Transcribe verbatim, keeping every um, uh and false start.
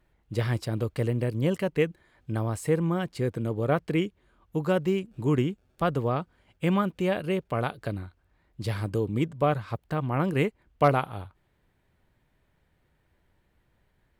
ᱡᱟᱦᱟᱸᱭ ᱪᱟᱸᱫᱚ ᱠᱟᱞᱮᱱᱰᱟᱨ ᱧᱮᱞ ᱠᱟᱛᱮᱫ ᱱᱟᱣᱟ ᱥᱮᱨᱢᱟ, ᱪᱟᱹᱛ ᱱᱚᱵᱚᱨᱟᱛᱨᱤ, ᱩᱜᱟᱫᱤ, ᱜᱩᱲᱤ ᱯᱟᱫᱽᱣᱟ ᱮᱢᱟᱱ ᱛᱮᱭᱟᱜ ᱨᱮ ᱯᱟᱲᱟᱜ ᱠᱟᱱᱟ, ᱡᱟᱦᱟᱸ ᱫᱚ ᱢᱤᱫ ᱵᱟᱨ ᱦᱟᱯᱛᱟ ᱢᱟᱬᱟᱝ ᱨᱮ ᱯᱟᱲᱟᱜᱼᱟ ᱾